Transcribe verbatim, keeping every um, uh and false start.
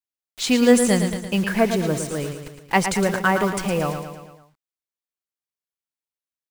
She listened incredulously, as to an idle tale.